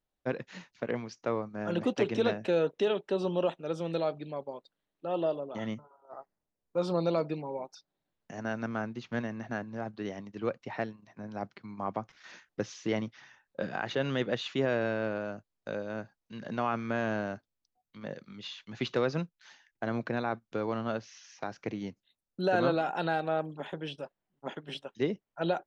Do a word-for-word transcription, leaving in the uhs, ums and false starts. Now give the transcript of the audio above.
فرق فرق مستوى، ما انا كنت محتاج قلت لك ان قلت لك كذا مره احنا لازم نلعب جيم مع بعض. لا لا لا لا، يعني. احنا لازم نلعب جيم مع بعض. انا انا ما عنديش مانع ان احنا نلعب دل- يعني دلوقتي حالا ان احنا نلعب جيم مع بعض. بس يعني آه، عشان ما يبقاش فيها آه، نوعا ما م- مش ما فيش توازن. انا ممكن العب وانا ناقص عسكريين. لا لا تمام. لا، انا انا ما بحبش ده، ما بحبش ده. ليه؟ لا،